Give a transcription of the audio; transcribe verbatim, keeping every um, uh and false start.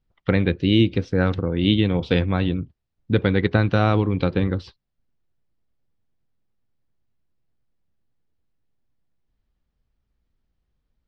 frente a ti, que se arrodillen o se desmayen. Depende de qué tanta voluntad tengas.